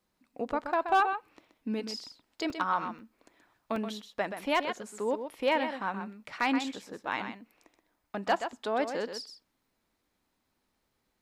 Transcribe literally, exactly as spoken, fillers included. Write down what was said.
Oberkörper mit dem Arm. Und beim Pferd ist es so, Pferde haben kein Schlüsselbein. Und das bedeutet,